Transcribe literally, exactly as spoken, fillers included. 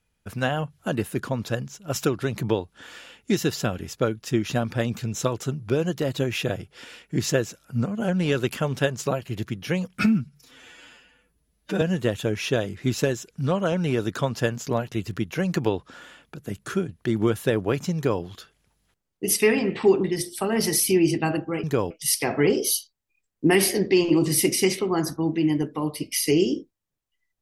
now and if the contents are still drinkable. Yousef Saudi spoke to champagne consultant Bernadette O'Shea, who says not only are the contents likely to be drink Bernadette O'Shea, who says not only are the contents likely to be drinkable, but they could be worth their weight in gold. It's very important because it follows a series of other great gold discoveries. Most of them being, or the successful ones have all been in the Baltic Sea.